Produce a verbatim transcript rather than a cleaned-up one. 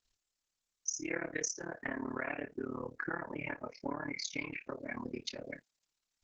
Sierra Vista and Ratadoo currently have a foreign exchange program with each other.